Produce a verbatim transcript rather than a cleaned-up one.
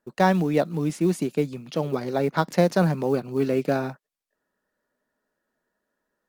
條街每日每小時嘅嚴重違例泊車真係冇人會理㗎